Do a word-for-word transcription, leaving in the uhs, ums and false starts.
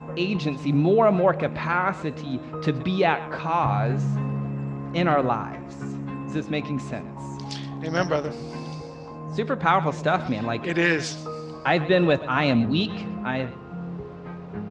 agency, more and more capacity to be at cause in our lives. Is this making sense? Amen, brother. Super powerful stuff, man. Like, it is. I've been with I am weak. I've